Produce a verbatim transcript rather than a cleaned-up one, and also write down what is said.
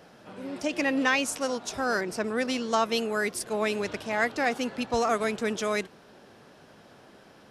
Taken a nice little turn, so I'm really loving where it's going with the character. I think people are going to enjoy it.